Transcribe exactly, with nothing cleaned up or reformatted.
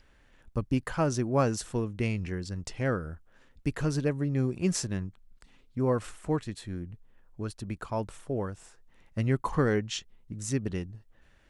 But because it was full of dangers and terror, because at every new incident your fortitude was to be called forth, and your courage exhibited,